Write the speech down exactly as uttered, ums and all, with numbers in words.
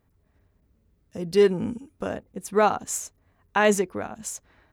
I didn't, but it's Russ. Isaac Russ.